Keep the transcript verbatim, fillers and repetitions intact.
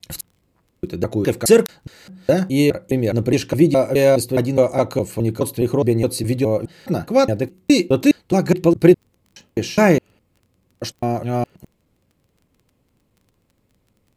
такую церковь, да, и, например, например, видео один аков никотства их робби нет видео на квадна, так ты, то ты туда предрешаешь, что